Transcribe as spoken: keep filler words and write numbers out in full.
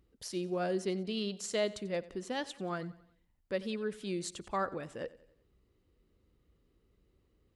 Pepsi was indeed said to have possessed one, but he refused to part with it.